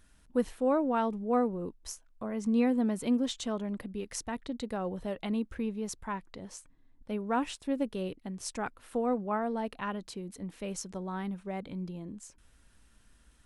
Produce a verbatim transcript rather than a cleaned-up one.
With four wild war whoops, or as near them as English children could be expected to go without any previous practice, they rushed through the gate and struck four warlike attitudes in face of the line of Red Indians.